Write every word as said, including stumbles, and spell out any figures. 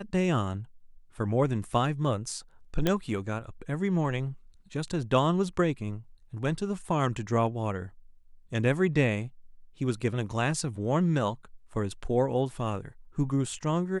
that day on, for more than five months, Pinocchio got up every morning just as dawn was breaking and went to the farm to draw water. And every day he was given a glass of warm milk for his poor old father, who grew stronger